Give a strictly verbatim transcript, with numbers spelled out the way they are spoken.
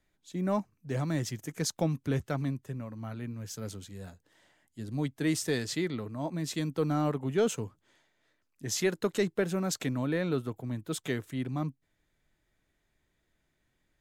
Si no, déjame decirte que es completamente normal en nuestra sociedad. Y es muy triste decirlo, no me siento nada orgulloso. Es cierto que hay personas que no leen los documentos que firman,